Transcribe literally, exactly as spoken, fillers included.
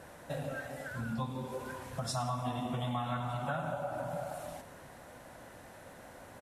untuk bersama menjadi penyemangat kita